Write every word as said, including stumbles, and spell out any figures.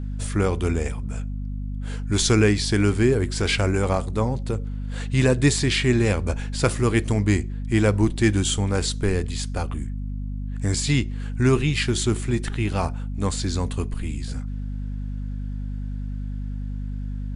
fleur de l'herbe. Le soleil s'est levé avec sa chaleur ardente, il a desséché l'herbe, sa fleur est tombée et la beauté de son aspect a disparu. Ainsi, le riche se flétrira dans ses entreprises.